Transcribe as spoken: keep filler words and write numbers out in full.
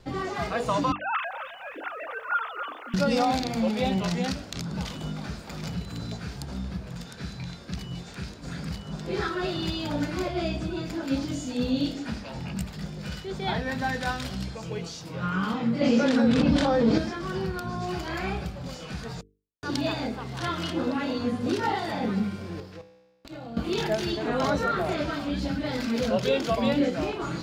来手放。这里哦，左边左边。非常欢迎我们太累今天特别出席。谢谢。来这边照一张，跟我一起。好，我们这里是我们第一步的上画面喽，来。体验，让我们一同欢迎 Steven。 第二季台湾大赛冠军身份，还有推广